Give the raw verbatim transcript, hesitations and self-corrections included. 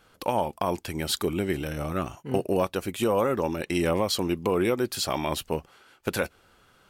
av allting jag skulle vilja göra. Mm. Och, och att jag fick göra det då med Eva som vi började tillsammans på för trettio